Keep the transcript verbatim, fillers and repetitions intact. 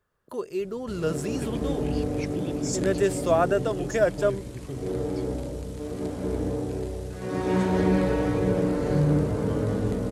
को एॾो लज़ीज़ हूंदो, इन जे स्वाद त मूंखे अचम